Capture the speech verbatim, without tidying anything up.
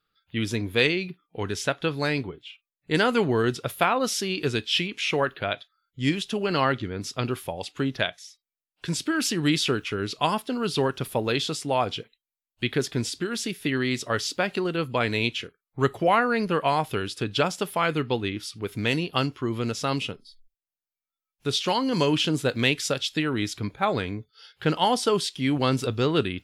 using vague or deceptive language. In other words, a fallacy is a cheap shortcut used to win arguments under false pretexts. Conspiracy researchers often resort to fallacious logic because conspiracy theories are speculative by nature, requiring their authors to justify their beliefs with many unproven assumptions. The strong emotions that make such theories compelling can also skew one's ability